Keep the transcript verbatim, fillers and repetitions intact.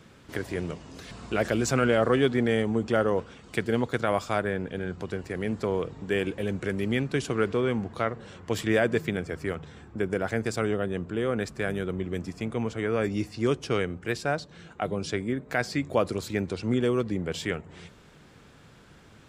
creciendo. La alcaldesa Noelia Arroyo tiene muy claro que tenemos que trabajar en, en el potenciamiento del el emprendimiento y sobre todo en buscar posibilidades de financiación. Desde la Agencia de Desarrollo y Empleo, en este año dos mil veinticinco, hemos ayudado a dieciocho empresas a conseguir casi cuatrocientos mil euros de inversión.